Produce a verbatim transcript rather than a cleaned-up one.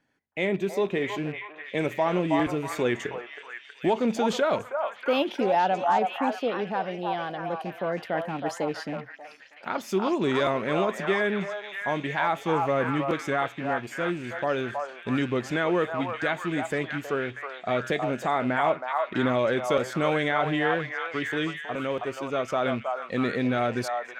and dislocation in the final years of the slave trade. Welcome to the show. Thank you, Adam. I appreciate you having me on. I'm looking forward to our conversation. Absolutely. Um, and once again, on behalf of uh, New Books in African American Studies, as part of the New Books Network, we definitely thank you for uh, taking the time out. You know, it's uh, snowing out here briefly. I don't know what this is outside in in, in uh, this